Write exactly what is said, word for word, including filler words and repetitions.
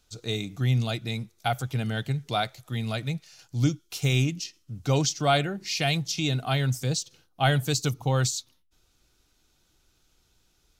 a Green Lightning, African-American, Black Green Lightning. Luke Cage, Ghost Rider, Shang-Chi, and Iron Fist. Iron Fist, of course,